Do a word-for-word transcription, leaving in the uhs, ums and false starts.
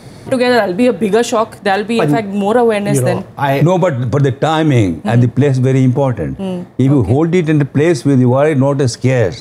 Together, that'll be a bigger shock. There'll be, but in fact, more awareness you know, then. I no, but but the timing mm. and the place very important. Mm. If okay. you hold it in the place where you are not scared,